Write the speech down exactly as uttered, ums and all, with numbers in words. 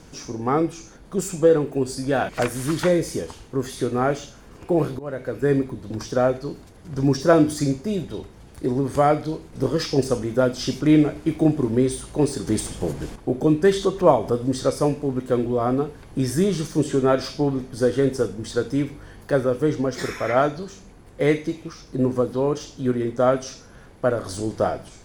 Os formandos que souberam conciliar as exigências profissionais com rigor acadêmico demonstrado, demonstrando sentido elevado de responsabilidade, disciplina e compromisso com o serviço público. O contexto atual da administração pública angolana exige funcionários públicos e agentes administrativos cada vez mais preparados, éticos, inovadores e orientados para resultados.